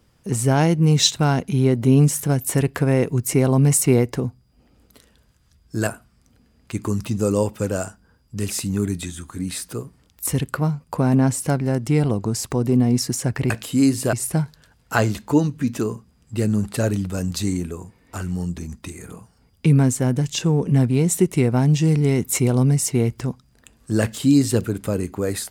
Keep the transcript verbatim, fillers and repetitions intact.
zajedništva i jedinstva crkve u cijelome svijetu. Là che continua l'opera del Signore Gesù Cristo, crkva koja nastavlja djelo Gospodina Isusa Krista, ha il compito di annunciare il Vangelo al mondo intero. Ima zadaću navijestiti evanđelje cijelome svijetu. La Chiesa per fare questo